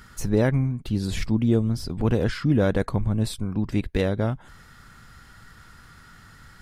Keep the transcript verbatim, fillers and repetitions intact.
Während dieses Studiums wurde er Schüler der Komponisten Ludwig Berger